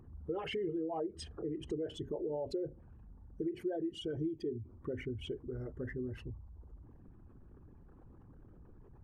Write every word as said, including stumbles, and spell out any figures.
But that's usually white if it's domestic hot water. If it's red, it's a heating pressure, uh, pressure vessel.